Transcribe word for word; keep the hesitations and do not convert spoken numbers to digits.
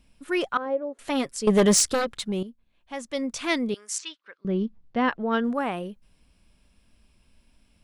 Every idle fancy that escaped me has been tending secretly that one way.